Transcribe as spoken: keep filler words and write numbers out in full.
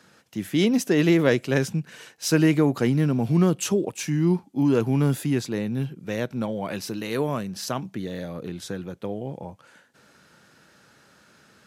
de fineste elever i klassen, så ligger Ukraine nummer et hundrede og toogtyve ud af et hundrede og firs lande verden over, altså lavere end Zambia og El Salvador og